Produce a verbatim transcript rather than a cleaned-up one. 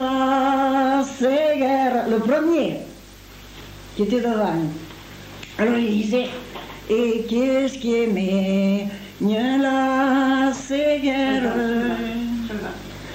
C'est le premier qui était devant. Alors il disait, et qu'est-ce qui aimait, la c'est